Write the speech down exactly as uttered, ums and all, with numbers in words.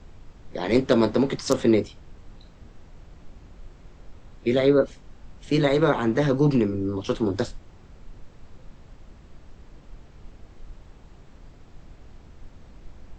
يعني انت ما انت ممكن تصاب في النادي. في لعيبه في لعيبه عندها جبن من ماتشات المنتخب.